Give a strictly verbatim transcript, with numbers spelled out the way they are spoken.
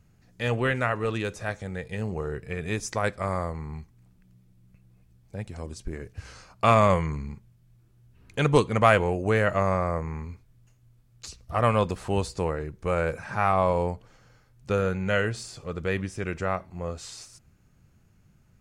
and we're not really attacking the N-word. And it's like, um, thank you, Holy Spirit. Um, in the book, in the Bible, where, um, I don't know the full story, but how the nurse or the babysitter dropped must